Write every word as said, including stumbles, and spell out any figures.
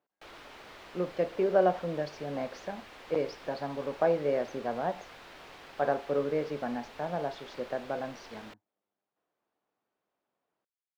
L'objectiu de la Fundació Nexe és desenvolupar idees i debats per al progrés i benestar de la societat valenciana.